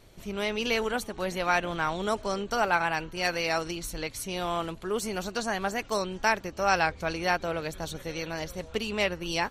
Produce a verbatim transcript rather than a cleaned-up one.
diecinueve mil euros te puedes llevar uno a uno con toda la garantía de Audi Selection Plus, y nosotros, además de contarte toda la actualidad, todo lo que está sucediendo en este primer día